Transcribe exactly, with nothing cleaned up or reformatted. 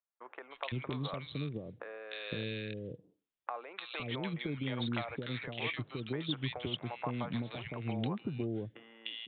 que ele não estava sendo usado. Sendo usado. É... É... Além de ter o John Lewis, que era um cara que chegou do Space com uma passagem muito boa,